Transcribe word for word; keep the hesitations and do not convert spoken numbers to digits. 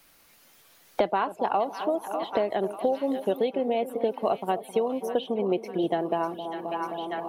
Der Basler Ausschuss stellt ein Forum für regelmäßige Kooperation zwischen den Mitgliedern dar.